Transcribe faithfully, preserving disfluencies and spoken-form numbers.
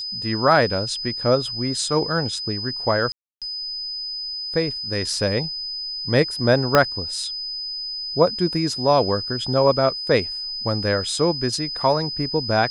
deride us because we so earnestly require faith. Faith, they say, makes men reckless. What do these law workers know about faith when they are so busy calling people back